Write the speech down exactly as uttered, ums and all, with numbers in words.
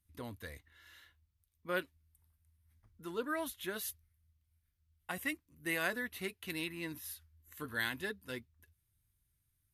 don't they? But the Liberals just, I think they either take Canadians for granted, like